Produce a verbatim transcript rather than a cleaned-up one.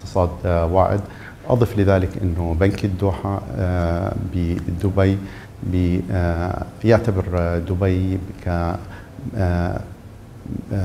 اقتصاد واعد. أضف لذلك أنه بنك الدوحة بدبي بيعتبر دبي ك